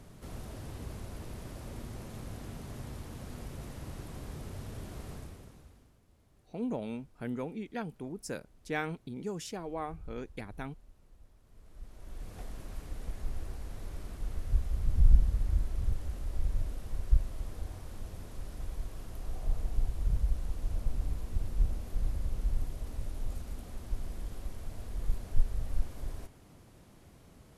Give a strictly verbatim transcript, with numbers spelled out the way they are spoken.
红龙很容易让读者将引诱夏娃和亚当